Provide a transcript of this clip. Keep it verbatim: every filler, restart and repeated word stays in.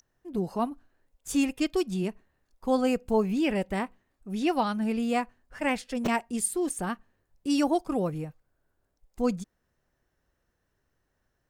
Духом тільки тоді, коли повірите в Євангеліє хрещення Ісуса і Його крові. Подія